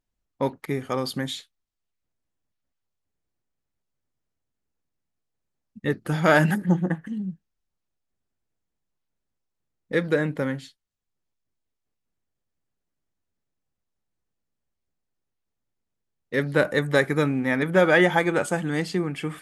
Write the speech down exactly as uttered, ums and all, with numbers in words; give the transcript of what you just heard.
اوكي خلاص ماشي. اتفقنا. ابدأ انت ماشي. ابدأ ابدأ كده، يعني ابدأ بأي حاجة، ابدأ سهل ماشي ونشوف